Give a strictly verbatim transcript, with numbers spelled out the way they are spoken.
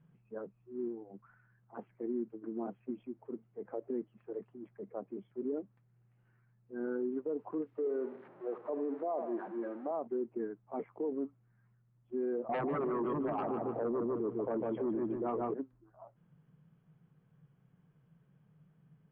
سیاسی و عسکری و دیپلوماسیشی کورد پێکهاتەیەکی سەرەکیش پێکهاتەی سووریا لەبەر کورد قبول نابێت نابێت پاشکۆ بن